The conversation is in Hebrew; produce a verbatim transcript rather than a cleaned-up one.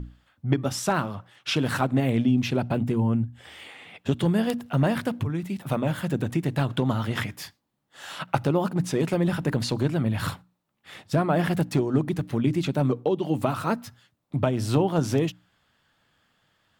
בבשר של אחד מהאלים של הפנתיאון. זאת אומרת, המערכת הפוליטית והמערכת הדתית הייתה אותו מערכת. אתה לא רק מציית למלך, אתה גם סוגד למלך. זה המערכת התיאולוגית הפוליטית שהייתה מאוד רווחת באזור הזה.